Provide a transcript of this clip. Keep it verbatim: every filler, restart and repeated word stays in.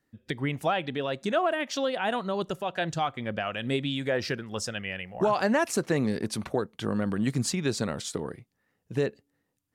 the green flag to be like, you know what, actually, I don't know what the fuck I'm talking about, and maybe you guys shouldn't listen to me anymore. Well, and that's the thing that it's important to remember, and you can see this in our story, that